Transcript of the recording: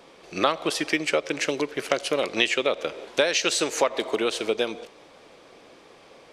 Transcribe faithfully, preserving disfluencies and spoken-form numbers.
N-am constituit niciodată niciun grup infracțional, niciodată. De-aia și eu sunt foarte curios să vedem